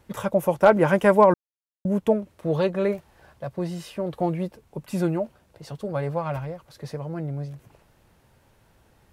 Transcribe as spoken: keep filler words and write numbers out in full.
ultra confortable, il n'y a rien qu'à voir le bouton pour régler la position de conduite aux petits oignons. Et surtout, on va aller voir à l'arrière parce que c'est vraiment une limousine.